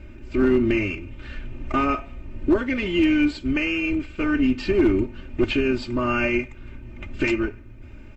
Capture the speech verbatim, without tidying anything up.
through main. Uh, we're going to use main thirty-two, which is my favorite